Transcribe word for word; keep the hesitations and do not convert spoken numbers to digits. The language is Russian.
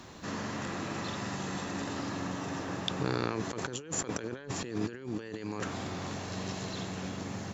покажи фотографии дрю бэрримор